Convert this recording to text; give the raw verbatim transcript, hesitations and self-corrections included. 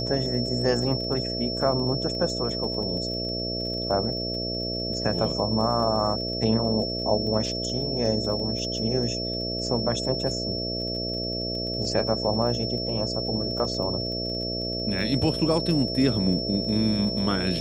muitas vezes exemplifica muitas pessoas que eu conheço, sabe? De certa Sim. forma, tenho algumas tias, alguns tios que são bastante assim. De certa forma, a gente tem essa comunicação, né? É, em Portugal tem um termo, um, um, uma